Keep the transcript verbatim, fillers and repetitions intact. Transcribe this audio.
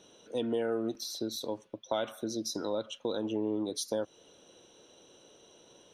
Emeritus of Applied Physics and Electrical Engineering at Stanford.